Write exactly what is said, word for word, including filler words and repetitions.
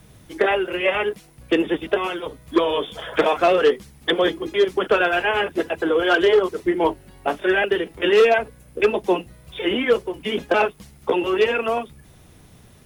real que necesitaban los, los trabajadores. Hemos discutido el impuesto a la ganancia, hasta lo veo a Leo, que fuimos a hacer grandes peleas, hemos conseguido conquistas con gobiernos